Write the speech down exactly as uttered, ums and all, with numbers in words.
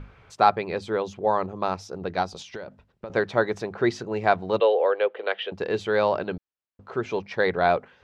stopping Israel's war on Hamas in the Gaza Strip, but their targets increasingly have little or no connection to Israel and a crucial trade route